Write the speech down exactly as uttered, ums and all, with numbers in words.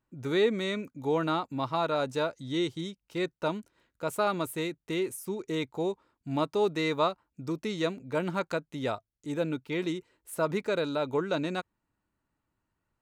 ದ್ವೇ-ಮೇಂ ಗೋಣ ಮಹಾರಾಜ ಯೇ ಹಿ ಖೇತ್ತಂ ಕಸಾಮಸೆ ತೇ ಸುಏಕೋ ಮತೋ ದೇವ ದುತಿಯಂ ಗಣ್ಹಕತ್ತಿಯ ಇದನ್ನು ಕೇಳಿ ಸಭಿಕರೆಲ್ಲ ಗೊಳ್ಳನೆ ನಕ್ಕರು